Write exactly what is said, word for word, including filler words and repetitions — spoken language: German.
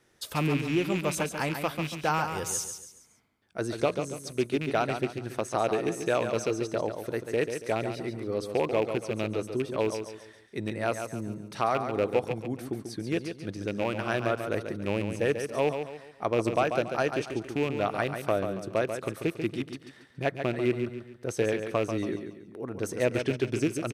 Familiärem, was halt einfach nicht da ist. Also ich glaube, dass es zu Beginn gar nicht wirklich eine Fassade ist, ja, und dass er sich da auch vielleicht selbst gar nicht irgendwie was vorgaukelt, sondern das durchaus in den ersten Tagen oder Wochen gut funktioniert, mit dieser neuen Heimat, vielleicht dem neuen Selbst auch. Aber sobald dann alte Strukturen da einfallen, sobald es Konflikte gibt, merkt man eben, dass er quasi, oder dass er bestimmte Besitz